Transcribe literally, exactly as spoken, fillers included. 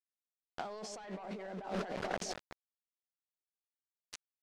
A little sidebar here about credit cards.